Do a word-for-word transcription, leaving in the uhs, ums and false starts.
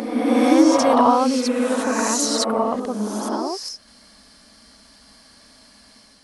And did all these beautiful grasses grow up of themselves?